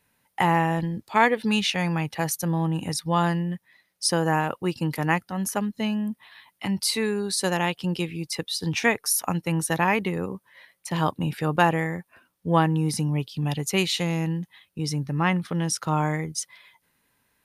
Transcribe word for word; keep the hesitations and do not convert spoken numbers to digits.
And part of me sharing my testimony is one, so that we can connect on something, and two, so that I can give you tips and tricks on things that I do to help me feel better. One, using Reiki meditation, using the mindfulness cards,